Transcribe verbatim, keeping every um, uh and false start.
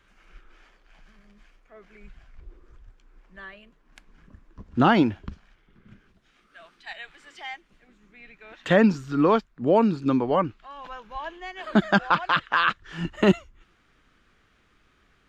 Probably nine. Nine? No, ten. It was a ten. It was really good. Ten's the lowest. One's number one. Oh, well, one then. It was one.